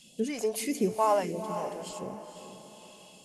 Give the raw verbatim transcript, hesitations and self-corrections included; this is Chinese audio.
就是已经躯体化了，有这种就是。